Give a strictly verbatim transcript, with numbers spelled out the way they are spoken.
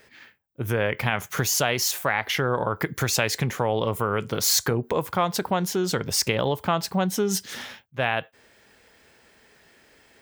the kind of precise fracture or c- precise control over the scope of consequences or the scale of consequences that